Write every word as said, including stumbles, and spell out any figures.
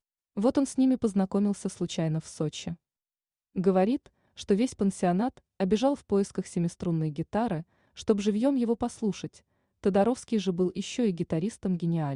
Вот он с ними познакомился случайно в Сочи. Говорит, что весь пансионат обежал в поисках семиструнной гитары, чтобы живьем его послушать. Тодоровский же был еще и гитаристом гениальным.